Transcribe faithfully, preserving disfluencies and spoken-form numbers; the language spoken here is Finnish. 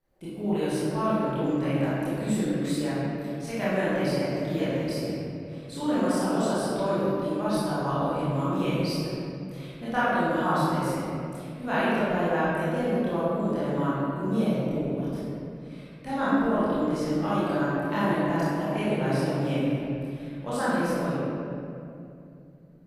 kuulijoissa paljon tunteita ja kysymyksiä, sekä myönteisiä että kielteisiä. Suurimmassa osassa toivottiin vastaavaa ohjelmaa miehistä. Me tartuimme haasteeseen. Hyvää iltapäivää ja tervetuloa kuuntelemaan, kun miehet puhuvat. Tämän puolituntisen aikana ääneen päästetään erilaisia miehiä. Osan heistä voi